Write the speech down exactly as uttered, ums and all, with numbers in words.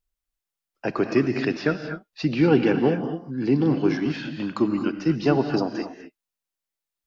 À côté des chrétiens, figurent également les nombreux juifs d'une communauté bien représentée.